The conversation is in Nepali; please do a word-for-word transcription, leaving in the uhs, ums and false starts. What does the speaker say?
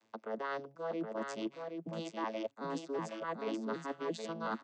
प्रदान गरेपछि गीताले आँसु झार्दै महावीरसँग